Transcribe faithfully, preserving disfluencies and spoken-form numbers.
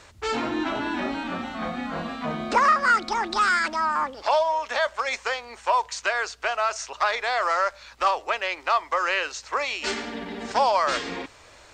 Hold everything, folks. There's been a slight error. The winning number is three, four,